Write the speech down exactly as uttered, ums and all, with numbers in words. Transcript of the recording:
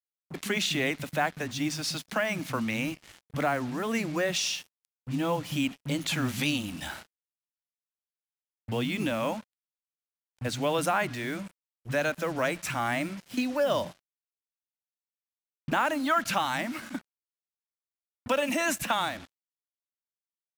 appreciate the fact that Jesus is praying for me, but I really wish, you know, he'd intervene. Well, you know, as well as I do, that at the right time, he will. Not in your time, but in his time.